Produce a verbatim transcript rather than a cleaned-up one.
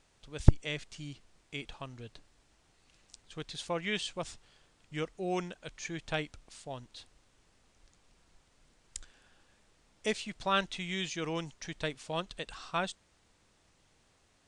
with the F T eight hundred. So it is for use with your own TrueType font. If you plan to use your own TrueType font, it has